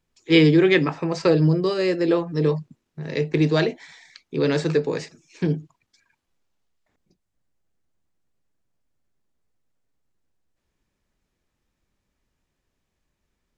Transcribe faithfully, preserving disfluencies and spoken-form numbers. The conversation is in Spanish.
Eh, yo creo que el más famoso del mundo de, de los, de los eh, espirituales. Y bueno, eso te puedo decir.